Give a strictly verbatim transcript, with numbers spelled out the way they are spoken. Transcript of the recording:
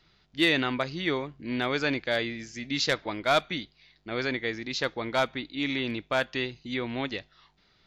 Je, namba hiyo ninaweza nikaizidisha kwa ngapi? Naweza nikaizidisha kwa ngapi ili nipate hiyo moja?